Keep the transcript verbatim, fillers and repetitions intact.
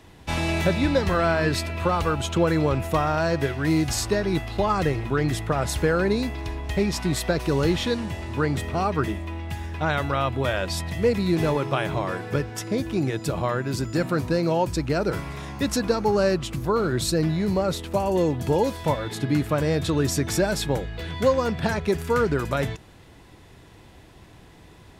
Have you memorized Proverbs twenty-one five? It reads, steady plodding brings prosperity, hasty speculation brings poverty. Hi, I'm Rob West. Maybe you know it by heart, but taking it to heart is a different thing altogether. It's a double-edged verse, and you must follow both parts to be financially successful. We'll unpack it further by